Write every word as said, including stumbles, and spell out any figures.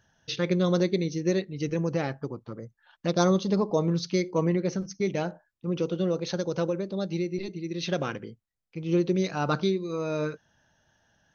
সেটা কিন্তু আমাদেরকে নিজেদের নিজেদের মধ্যে আয়ত্ত করতে হবে। তার কারণ হচ্ছে দেখো, কমিউনিকেশন স্কিলটা তুমি যতজন লোকের সাথে কথা বলবে তোমার ধীরে ধীরে ধীরে ধীরে সেটা বাড়বে। কিন্তু যদি তুমি আহ, বাকি